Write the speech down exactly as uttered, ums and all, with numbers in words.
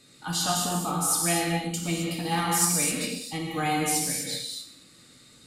A shuttle bus ran between Canal Street and Grand Street.